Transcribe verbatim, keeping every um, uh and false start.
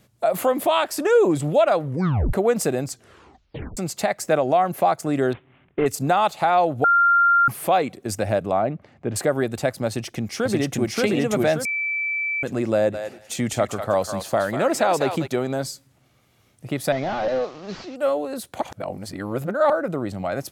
Uh, from Fox News. What a weird coincidence. Text that alarmed Fox leaders. It's not how fight is the headline. The discovery of the text message contributed, message contributed to a chain of events that ultimately led, led to Tucker, Tucker Carlson's firing. You notice how they keep doing this? They keep saying, ah, you know, it's part of the irrhythmic or part of the reason why. That's